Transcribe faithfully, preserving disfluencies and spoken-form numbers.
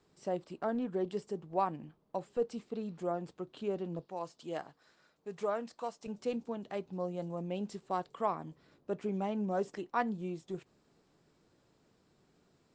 Safety only registered one of thirty-three drones procured in the past year. The drones costing ten point eight million were meant to fight crime, but remain mostly unused with